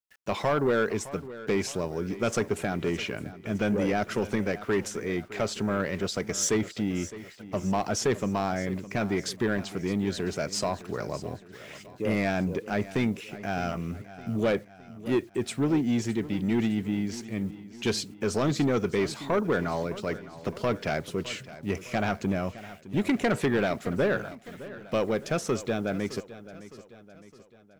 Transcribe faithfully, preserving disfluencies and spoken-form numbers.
The hardware is the base level. That's like the foundation. And then the actual thing that creates a customer and just like a safety of mi- a safe of mind, kind of the experience for the end user is that software level. And I think um, what it, it's really easy to be new to E Vs, and just as long as you know the base hardware knowledge, like the plug types, which you kind of have to know, you can kind of figure it out from there. But what Tesla's done that makes it